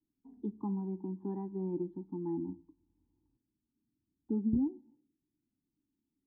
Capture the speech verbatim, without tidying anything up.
y como defensoras de derechos humanos. ¿Tu bien?